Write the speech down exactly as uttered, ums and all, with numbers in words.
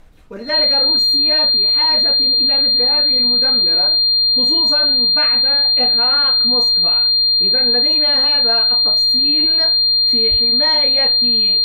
ولذلك روسيا في حاجة إلى مثل هذه المدمرة، خصوصا بعد إغراق موسكفا. إذن لدينا هذا التفصيل في حماية